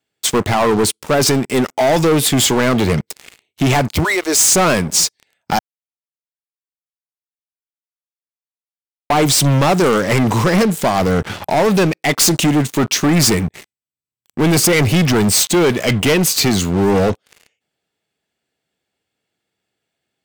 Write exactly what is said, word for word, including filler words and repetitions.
where power was present in all those who surrounded him. He had three of his sons. Uh, wife's mother and grandfather, all of them executed for treason. When the Sanhedrin stood against his rule,